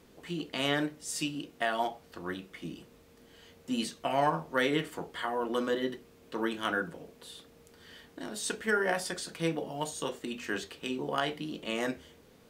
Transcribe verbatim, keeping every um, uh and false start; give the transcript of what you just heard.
P and C L three P. These are rated for power limited three hundred volts. Now, the Superior Essex cable also features cable I D and